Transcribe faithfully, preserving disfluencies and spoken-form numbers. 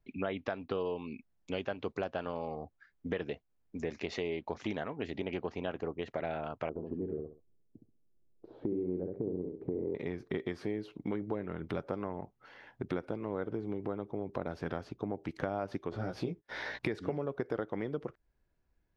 no hay tanto, no hay tanto plátano verde del que se cocina, ¿no? Que se tiene que cocinar, creo que es para, para consumirlo. Sí, mira que, que es- e- ese es muy bueno, el plátano, el plátano verde es muy bueno como para hacer así como picadas y cosas así, que es Mm. como lo que te recomiendo porque